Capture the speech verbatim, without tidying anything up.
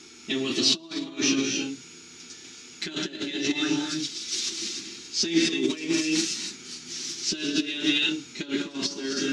And with the sawing motion, cut that hinge line. Same for the wing, set it in, cut across there.